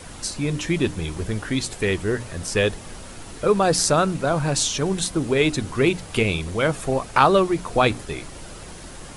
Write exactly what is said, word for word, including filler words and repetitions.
He entreated me with increased favour, and said, O my son, thou hast shown us the way to great gain, wherefore Allah requite thee.